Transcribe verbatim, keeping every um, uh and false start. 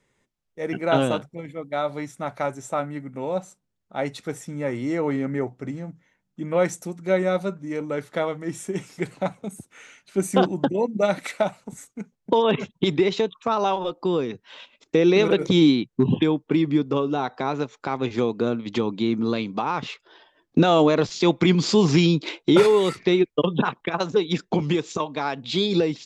Era engraçado Ah, que eu jogava isso na casa desse amigo nosso. Aí, tipo assim, ia eu e meu primo, e nós tudo ganhava dele. Nós ficava meio sem graça. Tipo assim, o dono da casa. oi, e deixa eu te falar uma coisa. Você lembra que o seu primo e o dono da casa ficavam jogando videogame lá embaixo? Não, era seu primo Suzinho. Eu, eu tenho o dono da casa e comer salgadinho lá em